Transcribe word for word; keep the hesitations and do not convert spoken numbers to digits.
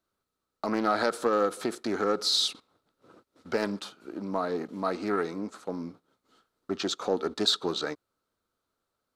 I mean, I have a fifty hertz band in my, my hearing, from, which is called a disco zang.